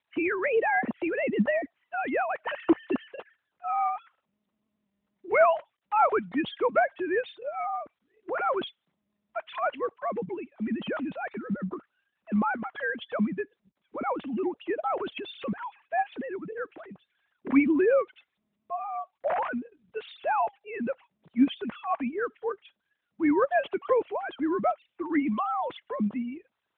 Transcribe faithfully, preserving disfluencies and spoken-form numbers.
to your radar. See what I did there? Oh, yeah, like that. uh, well, I would just go back to this. Uh, when I was a toddler, probably, I mean, as young as I can remember, and my, my parents tell me that when I was a little kid, I was just somehow fascinated with airplanes. We lived uh, on the south end of Houston Hobby Airport. We were, as the crow flies, we were about three miles from the